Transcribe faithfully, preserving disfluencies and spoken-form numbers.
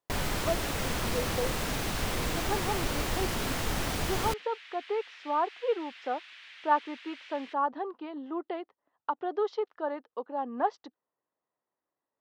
जखन हम देखैत छी जे हमसभ कतेक स्वार्थी रूपसँ प्राकृतिक संसाधनकेँ लूटैत आ प्रदूषित करैत ओकरा नष्ट